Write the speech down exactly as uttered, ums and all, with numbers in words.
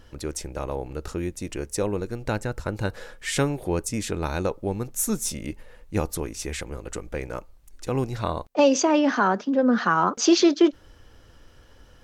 我们就请到了我们的特约记者焦洛来跟大家谈谈，山火即使来了，我们自己要做一些什么样的准备呢？焦洛你好。哎，夏雨好，听众们好。其实就